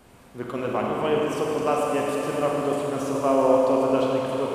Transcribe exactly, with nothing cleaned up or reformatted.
wykonywaniu. Województwo podlaskie w tym roku dofinansowało to wydarzenie kwotą